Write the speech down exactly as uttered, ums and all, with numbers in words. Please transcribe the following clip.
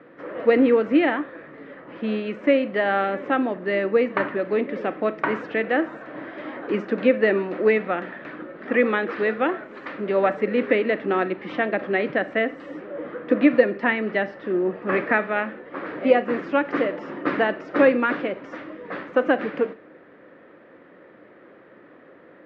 When he was here, he said uh, some of the ways that we are going to support these traders is to give them waiver, three months waiver, ndio wasilipe ile tunawalipishanga tunaita cess, to give them time just to recover. He has instructed that toy market sasa to